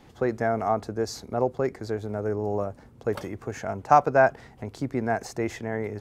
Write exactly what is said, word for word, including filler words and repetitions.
plate down onto this metal plate, because there's another little uh, plate that you push on top of that, and keeping that stationary is